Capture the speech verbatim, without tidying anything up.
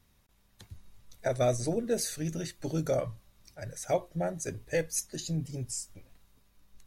Er war Sohn des Friedrich Brügger, eines Hauptmanns in päpstlichen Diensten.